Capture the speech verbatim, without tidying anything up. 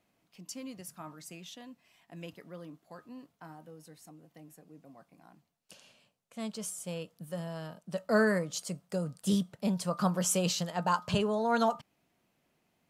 continue this conversation and make it really important, uh, those are some of the things that we've been working on. Can I just say the the urge to go deep into a conversation about paywall or not